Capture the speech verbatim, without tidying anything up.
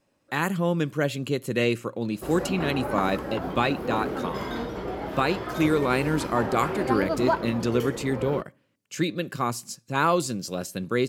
At-home impression kit today for only fourteen ninety-five at Byte dot com. Byte clear liners are doctor-directed and delivered to your door. Treatment costs thousands less than braces.